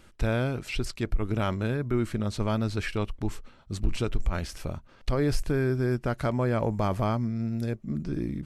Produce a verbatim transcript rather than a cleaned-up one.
te wszystkie programy były finansowane ze środków z budżetu państwa. To jest taka moja obawa.